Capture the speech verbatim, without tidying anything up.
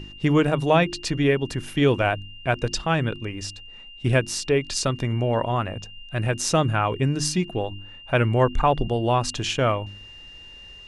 He would have liked to be able to feel that, at the time at least, he had staked something more on it, and had somehow, in the sequel, had a more palpable loss to show.